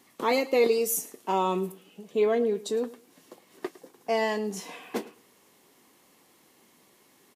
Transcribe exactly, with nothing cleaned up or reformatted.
Hi Atelis, um, here on YouTube, and